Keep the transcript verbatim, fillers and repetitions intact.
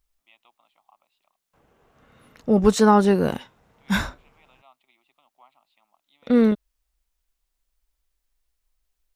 别都不能选滑板鞋了。我不知道这个哎。是为了让这个游戏更有观赏性嘛，因为嗯。